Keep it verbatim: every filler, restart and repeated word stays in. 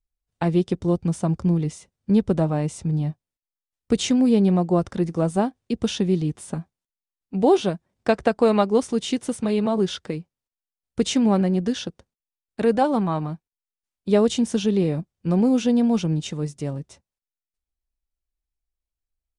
А веки плотно сомкнулись, не подаваясь мне. Почему я не могу открыть глаза и пошевелиться? Боже, как такое могло случиться с моей малышкой? Почему она не дышит? Рыдала мама. Я очень сожалею, но мы уже не можем ничего сделать.